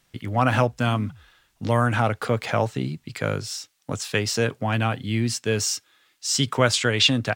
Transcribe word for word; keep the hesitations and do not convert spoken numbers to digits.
You want to help them learn how to cook healthy because, let's face it, why not use this sequestration to